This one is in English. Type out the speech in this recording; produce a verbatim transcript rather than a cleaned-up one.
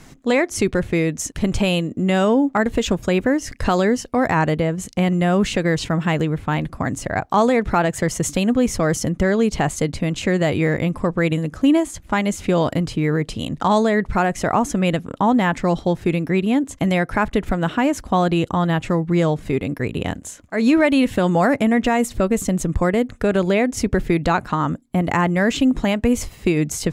Laird superfoods contain no artificial flavors, colors, or additives, and no sugars from highly refined corn syrup. All Laird products are sustainably sourced and thoroughly tested to ensure that you're incorporating the cleanest, finest fuel into your routine. All Laird products are also made of all-natural whole food ingredients, and they are crafted from the highest quality, all-natural, real food ingredients. Are you ready to feel more energized, focused, and supported? Go to laird superfood dot com and add nourishing plant-based foods to